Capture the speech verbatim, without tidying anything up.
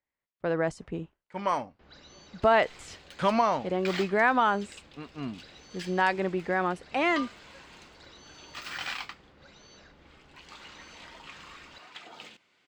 for the recipe. Come on. But. Come on. It ain't gonna be grandma's. Mm-mm. It's not gonna be grandma's. And.